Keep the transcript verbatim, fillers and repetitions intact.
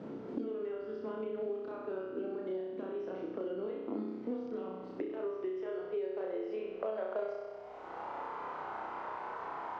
Nu mi-au zis mami, nu urca că rămâne Talisa și fără noi. Am fost la spitalul județean în fiecare zi până când